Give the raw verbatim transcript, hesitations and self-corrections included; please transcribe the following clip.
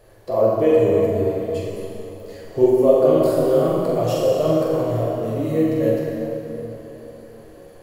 տարբեր հորիքների միջև, հովվական խնամք, աշխատանք անհատների հետ հետ։